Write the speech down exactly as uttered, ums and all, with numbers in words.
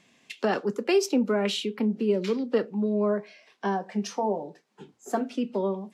But with the basting brush, you can be a little bit more uh, controlled. Some people